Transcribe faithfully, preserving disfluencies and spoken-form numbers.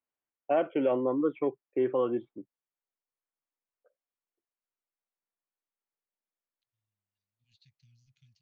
Her türlü anlamda çok keyif alabilirsin. Gerçek tarzı kaliteli.